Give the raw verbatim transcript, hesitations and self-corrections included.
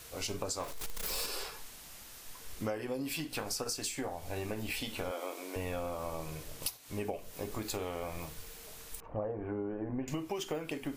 Ah, j'aime pas ça. Mais elle est magnifique, hein, ça c'est sûr. Elle est magnifique, euh, mais euh, mais bon, écoute. Euh, ouais, je, mais je me pose quand même quelques